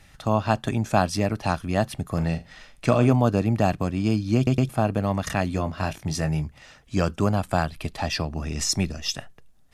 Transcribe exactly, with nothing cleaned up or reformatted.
تا حتی این فرضیه رو تقویت میکنه که آیا ما داریم درباره یک یک نفر به نام خیام حرف میزنیم یا دو نفر که تشابه اسمی داشتند.